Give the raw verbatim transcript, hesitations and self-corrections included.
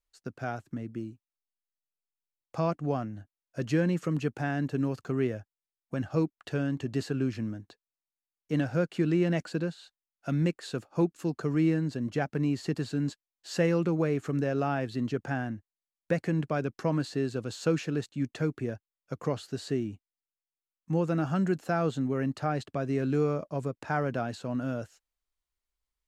as the path may be. Part one. A journey from Japan to North Korea, when hope turned to disillusionment. In a Herculean exodus, a mix of hopeful Koreans and Japanese citizens sailed away from their lives in Japan, beckoned by the promises of a socialist utopia across the sea. More than a hundred thousand were enticed by the allure of a paradise on earth.